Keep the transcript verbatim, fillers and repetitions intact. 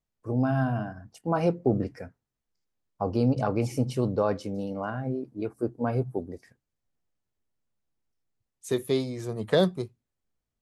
para uma, tipo uma república. Alguém, me- alguém sentiu dó de mim lá e, e eu fui para uma república. Você fez Unicamp?